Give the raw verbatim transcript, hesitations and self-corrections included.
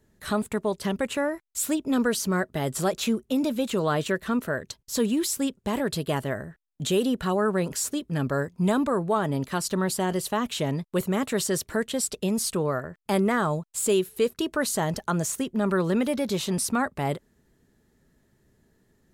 Comfortable temperature? Sleep Number smart beds let you individualize your comfort so you sleep better together. J D Power ranks Sleep Number number one in customer satisfaction with mattresses purchased in-store. And now, save fifty percent on the Sleep Number limited edition smart bed